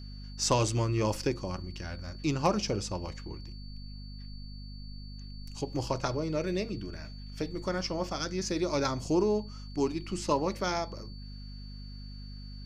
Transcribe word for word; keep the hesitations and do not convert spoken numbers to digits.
سازمان یافته کار میکردن. اینها رو چرا ساواک بردی؟ خب مخاطبا اینا رو نمیدونن، فکر میکنن شما فقط یه سری آدمخور رو بردید تو ساواک و